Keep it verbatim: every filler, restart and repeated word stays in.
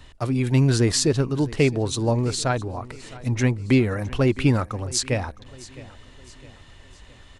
Of evenings they sit at little tables along the sidewalk and drink beer and play pinochle and scat.